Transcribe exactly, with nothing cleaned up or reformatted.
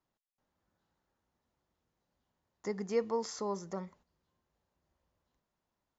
ты где был создан